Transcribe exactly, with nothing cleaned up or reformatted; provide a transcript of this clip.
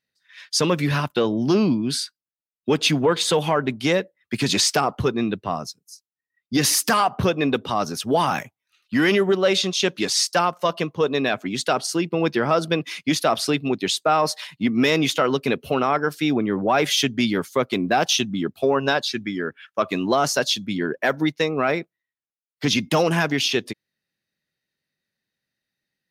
Some of you have to lose what you worked so hard to get because you stopped putting in deposits. You stop putting in deposits. Why? You're in your relationship. You stop fucking putting in effort. You stop sleeping with your husband. You stop sleeping with your spouse. You man, you start looking at pornography when your wife should be your fucking, that should be your porn. That should be your fucking lust. That should be your everything, right? Because you don't have your shit together.